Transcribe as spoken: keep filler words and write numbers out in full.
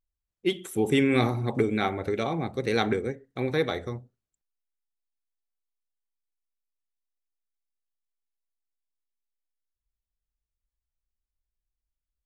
Ít bộ phim ờ, học đường nào mà từ đó mà có thể làm được ấy, ông có thấy vậy không?